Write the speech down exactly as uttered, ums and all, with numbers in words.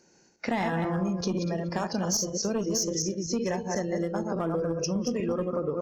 Creano nicchie di mercato nel settore dei servizi grazie all'elevato valore aggiunto dei loro prodotti.